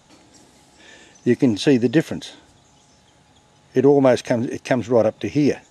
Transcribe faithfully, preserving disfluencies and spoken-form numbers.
you can see the difference. It almost comes, it comes right up to here.